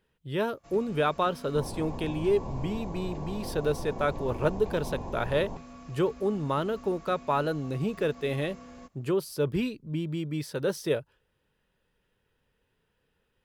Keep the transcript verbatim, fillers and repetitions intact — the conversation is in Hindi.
यह उन व्यापार सदस्यों के लिए बी.बी.बी. सदस्यता को रद्द कर सकता है जो उन मानकों का पालन नहीं करते हैं जो सभी बी.बी.बी. सदस्य